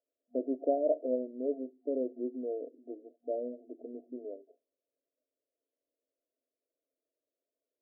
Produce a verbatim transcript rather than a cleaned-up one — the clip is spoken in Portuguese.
Educar é um novo paradigma de gestão de conhecimento.